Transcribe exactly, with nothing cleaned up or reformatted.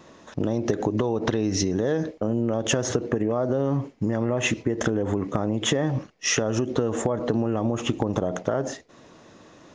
înainte cu două, trei zile. În această perioadă mi-am luat și pietrele vulcanice și ajută foarte mult la mușchii contractați.